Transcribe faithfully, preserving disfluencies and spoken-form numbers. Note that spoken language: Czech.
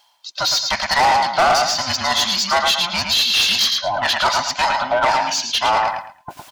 To spektrální pásy se vyznačí značně větší šířkou než klasické atomového měsíčníka.